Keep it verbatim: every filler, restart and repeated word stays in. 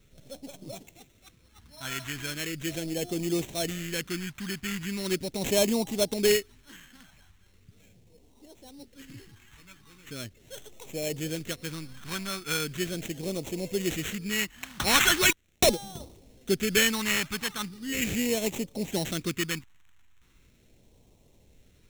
Allez Jason, allez Jason, il a connu l'Australie, il a connu tous les pays du monde et pourtant c'est à Lyon qui va tomber. C'est vrai, c'est vrai, Jason qui représente Grenoble, euh, Jason c'est Grenoble, c'est Montpellier, c'est Sydney. Oh ça joue avec Grenoble. Côté Ben, on est peut-être un léger excès de confiance, hein, côté Ben.